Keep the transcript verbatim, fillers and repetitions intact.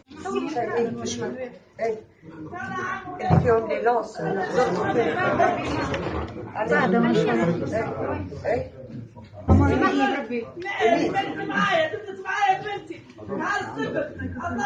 les lances. هذا ما شاء الله. اي ماما معايا تبقى معايا بنتي. تعال صدق.